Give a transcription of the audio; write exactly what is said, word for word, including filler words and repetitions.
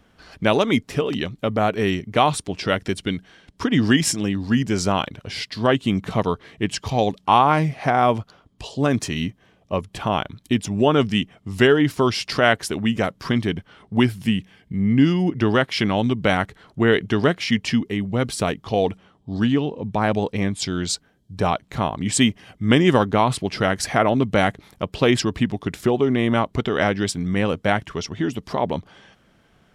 Now, let me tell you about a gospel tract that's been pretty recently redesigned, a striking cover. It's called I Have Plenty of Time. It's one of the very first tracts that we got printed with the new direction on the back, where it directs you to a website called real bible answers dot com. You see, many of our gospel tracts had on the back a place where people could fill their name out, put their address, and mail it back to us. Well, here's the problem.